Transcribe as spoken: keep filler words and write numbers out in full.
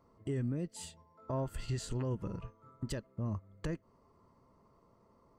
image of his lover. Pencet. Oh, take